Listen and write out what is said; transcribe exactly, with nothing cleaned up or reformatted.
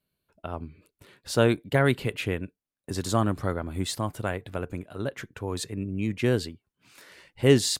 Um, so Gary Kitchen is a designer and programmer who started out developing electric toys in New Jersey. His